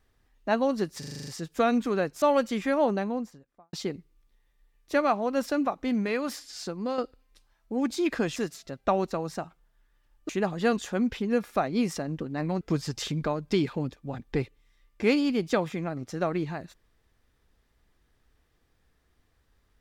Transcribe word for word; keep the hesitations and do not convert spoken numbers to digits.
南宫子只是专注在烧了几圈后，南宫子发现江板红的身法并没有什么无迹可寻，自己的刀招上觉得好像纯凭着反应闪躲。南宫不知天高地厚的晚辈，给你一点教训，让你知道厉害。